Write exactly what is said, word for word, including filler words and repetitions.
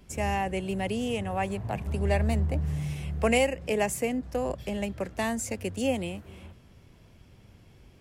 del Limarí, en Ovalle particularmente, poner el acento en la importancia que tiene